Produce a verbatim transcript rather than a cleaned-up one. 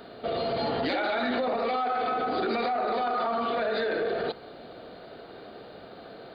या